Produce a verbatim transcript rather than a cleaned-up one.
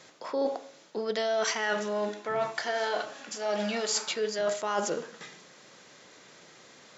who would have broken the news to the father.